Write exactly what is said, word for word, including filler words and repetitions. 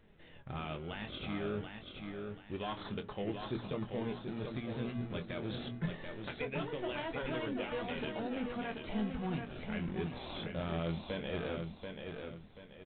Uh, last year, last year we lost to the Colts at some point in the season. Like that was, like that was. I think that's the last time they were dominated. Only put up ten points. Ten it's uh, been it. Uh, been it. Uh, been it.